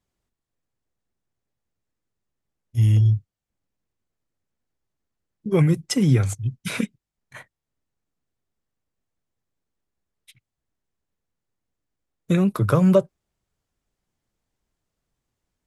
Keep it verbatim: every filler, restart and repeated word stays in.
えー、うわ、めっちゃいいやん、それ。え、なんか頑張っ